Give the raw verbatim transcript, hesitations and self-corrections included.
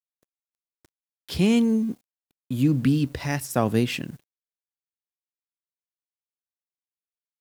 Can you be past salvation?